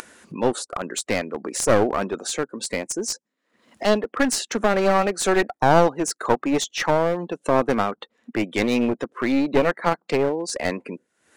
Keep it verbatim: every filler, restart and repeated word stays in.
most understandably so under the circumstances, and Prince Trevannion exerted all his copious charm to thaw them out, beginning with the pre-dinner cocktails and